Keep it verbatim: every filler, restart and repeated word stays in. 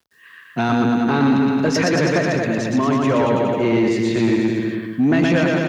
Um, and as head of effectiveness, my job is to measure